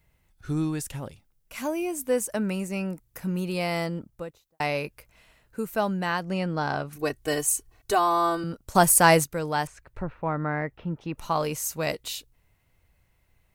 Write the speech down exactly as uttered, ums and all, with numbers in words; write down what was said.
Who is Kelly? Kelly is this amazing comedian, butch dyke, who fell madly in love with this dom plus-size burlesque performer, Kinky Polly Switch.